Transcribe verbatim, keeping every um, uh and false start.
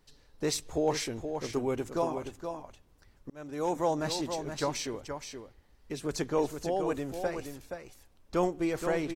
this portion, this portion of the Word of, of God. Word of God. Remember, the overall message, the overall of, message Joshua of Joshua is we're to go forward, to go in, forward faith. in faith. Don't be afraid. Don't